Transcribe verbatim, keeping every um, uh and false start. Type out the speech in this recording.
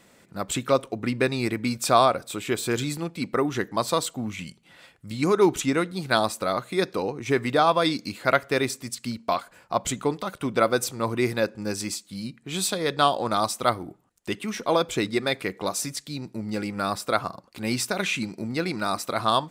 Například oblíbený rybí cár, což je seříznutý proužek masa z kůží. Výhodou přírodních nástrah je to, že vydávají i charakteristický pach a při kontaktu dravec mnohdy hned nezjistí, že se jedná o nástrahu. Teď už ale přejdeme ke klasickým umělým nástrahám. K nejstarším umělým nástrahám